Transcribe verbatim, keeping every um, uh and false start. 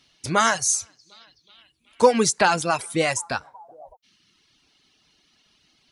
Mas, como estás la fiesta?